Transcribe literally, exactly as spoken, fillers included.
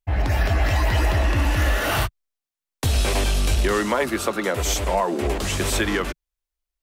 It reminds me of something out of Star Wars. The city of